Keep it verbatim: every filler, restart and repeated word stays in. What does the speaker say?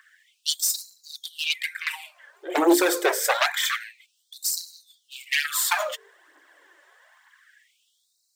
Uses the selection. Search.